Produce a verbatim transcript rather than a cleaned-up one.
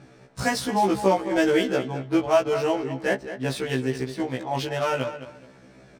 très souvent de forme humanoïde, donc deux bras, deux jambes, une tête. Bien sûr, il y a des exceptions, mais en général,